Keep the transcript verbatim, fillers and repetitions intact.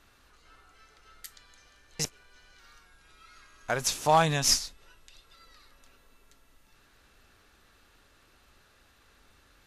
At its finest.